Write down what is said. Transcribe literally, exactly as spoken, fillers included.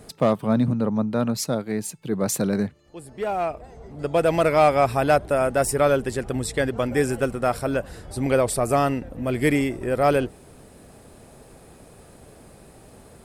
په افغاني هنرمندانو څه اغېز پرې باسلی دی. اوس بیا د بده مرغه هغه حالات داسې رالل چې دلته موسیقیان د بندیز دلته داخل زموږ د استادان ملګري رالل